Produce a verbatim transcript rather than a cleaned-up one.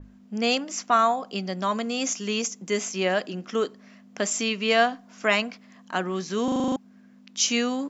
names found in the nominees' list this year include Percival Frank Aroozoo, Chew